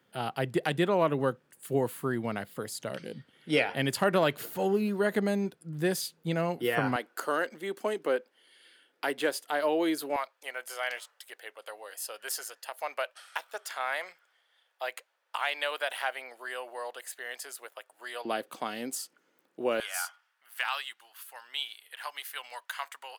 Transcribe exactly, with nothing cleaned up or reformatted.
uh, I, di- I did a lot of work for free when I first started. Yeah. And it's hard to like fully recommend this, you know, yeah. from my current viewpoint, but I just, I always want, you know, designers to get paid what they're worth. So this is a tough one, but at the time, like, I know that having real world experiences with like real life clients was yeah. valuable for me. It helped me feel more comfortable